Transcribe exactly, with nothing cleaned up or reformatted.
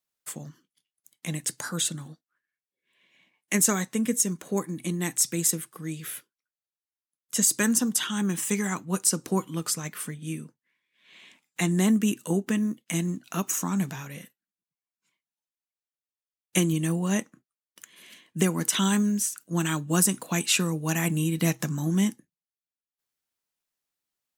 and it's personal. And so I think it's important in that space of grief to spend some time and figure out what support looks like for you, and then be open and upfront about it. And you know what? There were times when I wasn't quite sure what I needed at the moment.